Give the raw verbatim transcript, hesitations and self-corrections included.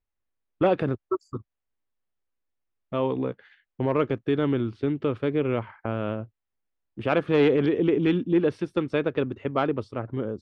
لا كانت قصه. اه والله. في مره كانت تينا من السنتر فاكر، راح آه، مش عارف هي ليه ليه- ليه- ليه الاسيستنت ساعتها كانت بتحب علي، بس راحت